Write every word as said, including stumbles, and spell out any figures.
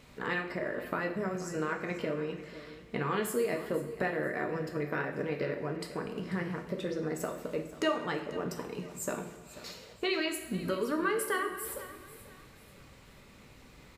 I don't care. Five pounds is not going to kill me. And honestly, I feel better at one twenty-five than I did at one twenty. I have pictures of myself that I don't like at one twenty. So anyways, those are my stats.